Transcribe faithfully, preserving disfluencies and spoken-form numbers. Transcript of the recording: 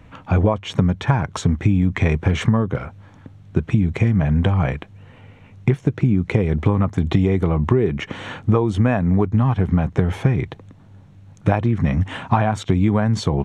I watched them attack some P U K Peshmerga. The P U K men died. If the P U K had blown up the Diagala Bridge, those men would not have met their fate. That evening, I asked a U N soldier